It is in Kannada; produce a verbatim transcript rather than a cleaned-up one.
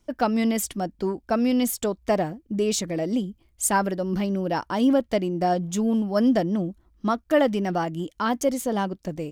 ಅರ್ಧ-ಕಮ್ಯುನಿಸ್ಟ್ ಮತ್ತು ಕಮ್ಯುನಿಸ್ಟೋತ್ತರ ದೇಶಗಳಲ್ಲಿ ಸಾವಿರದ ಒಂಬೈನೂರ ಐವತ್ತರಿಂದ ಜೂನ್ ಒಂದನ್ನು ಮಕ್ಕಳ ದಿನವಾಗಿ ಆಚರಿಸಲಾಗುತ್ತದೆ.